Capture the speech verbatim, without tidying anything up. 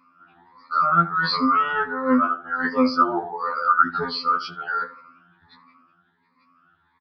Congress, America, and American Civil War and Reconstruction era.